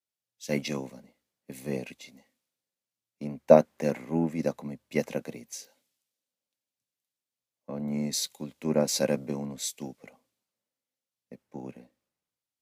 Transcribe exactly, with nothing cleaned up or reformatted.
Sei giovane e vergine, intatta e ruvida come pietra grezza. Ogni scultura sarebbe uno stupro, eppure